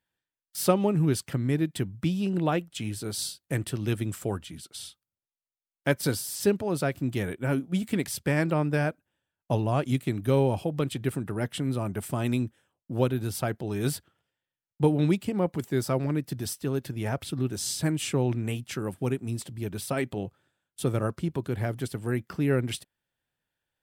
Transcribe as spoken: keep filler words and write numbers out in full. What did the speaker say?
someone who is committed to being like Jesus and to living for Jesus. That's as simple as I can get it. Now, you can expand on that a lot. You can go a whole bunch of different directions on defining what a disciple is. But when we came up with this, I wanted to distill it to the absolute essential nature of what it means to be a disciple so that our people could have just a very clear understanding.